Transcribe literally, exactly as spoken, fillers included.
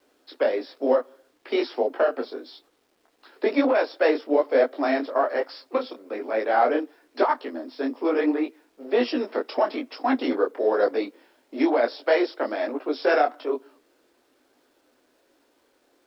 space for peaceful purposes. The U S space warfare plans are explicitly laid out in documents, including the Vision for twenty twenty report of the U S Space Command, which was set up to